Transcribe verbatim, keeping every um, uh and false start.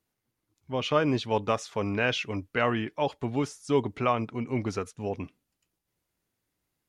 Wahrscheinlich war das von Nash und Berry auch bewusst so geplant und umgesetzt worden.